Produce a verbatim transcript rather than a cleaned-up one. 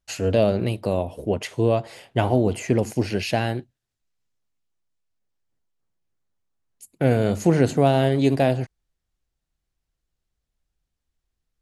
时的那个火车，然后我去了富士山。嗯，富士山应该是